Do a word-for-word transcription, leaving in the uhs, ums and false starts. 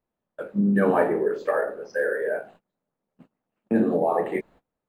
I have no idea where to start in this area. In a lot of cases,